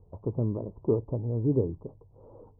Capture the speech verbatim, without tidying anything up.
az emberek tölteni az idejüket.